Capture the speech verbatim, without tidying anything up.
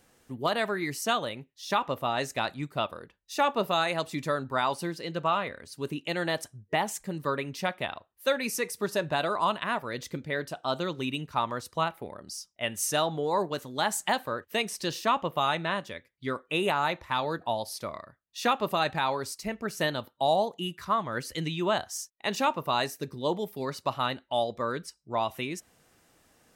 Whatever you're selling, Shopify's got you covered. Shopify helps you turn browsers into buyers with the internet's best converting checkout, thirty-six percent better on average compared to other leading commerce platforms. And sell more with less effort thanks to Shopify Magic, your A I-powered all-star. Shopify powers ten percent of all e-commerce in the U S, and Shopify's the global force behind Allbirds, Rothy's,